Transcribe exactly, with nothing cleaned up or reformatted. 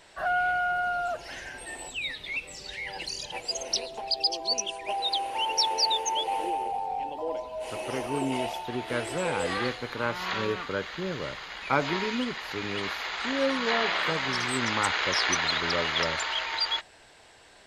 Попрыгунья стрекоза, лето-красное пропела, оглянуться не успела, как зима катит в глаза.